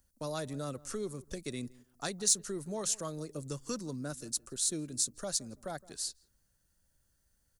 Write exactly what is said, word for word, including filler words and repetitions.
While I do not approve of picketing, I disapprove more strongly of the hoodlum methods pursued in suppressing the practice.